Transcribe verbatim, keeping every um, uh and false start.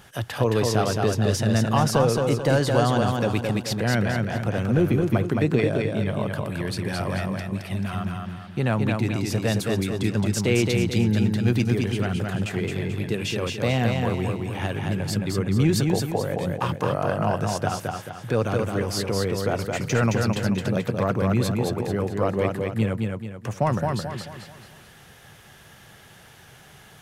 a totally, totally solid, solid business. business. And then, and then also, also, it does it well enough that we can experiment. I put on a movie with Mike Birbiglia, you know, a couple years ago, and we can, um, you know, we do these events where we do them on stage and beam them to movie theaters around the country. And we did a show at BAM where we had, you know, somebody wrote a musical for it, and opera and all this stuff, built out of real stories, out of true journals, and turned into like a Broadway musical with real Broadway, you know, performers.